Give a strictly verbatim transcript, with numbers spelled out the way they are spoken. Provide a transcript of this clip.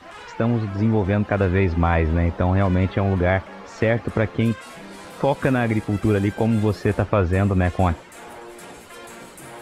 estamos desenvolvendo cada vez mais, né? Então realmente é um lugar certo para quem foca na agricultura ali, como você está fazendo, né, com a